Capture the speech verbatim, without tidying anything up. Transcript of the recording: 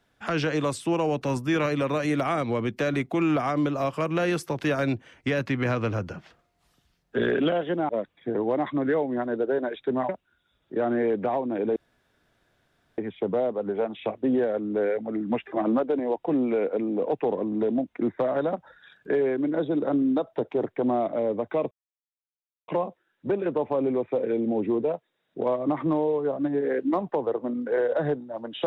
حاجة إلى الصورة وتصديرها إلى الرأي العام، وبالتالي كل عامل آخر لا يستطيع أن يأتي بهذا الهدف. لا غنى عنك، ونحن اليوم يعني لدينا اجتماع يعني دعونا إليه الشباب، اللجان الشعبية، المجتمع المدني، وكل الأطر الممكن الفاعلة من أجل أن نبتكر كما ذكرت بالإضافة للوسائل الموجودة. ونحن يعني ننتظر من أهلنا من